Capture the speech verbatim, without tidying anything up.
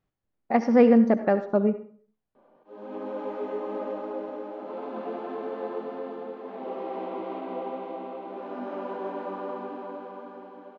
ऐसा सही कंसेप्ट है उसका भी।